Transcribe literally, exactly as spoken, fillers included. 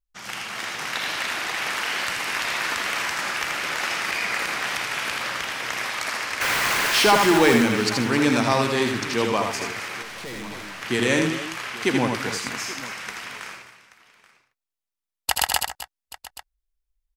Shop Your Way members can ring in the holidays with Joe Boxley. Get in, get more Christmas.